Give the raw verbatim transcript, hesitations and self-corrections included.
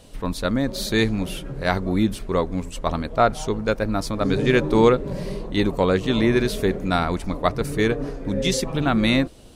pronunciamento, sermos é, arguídos por alguns dos parlamentares sobre determinação da mesa diretora e do colégio de líderes, feito na última quarta-feira, o disciplinamento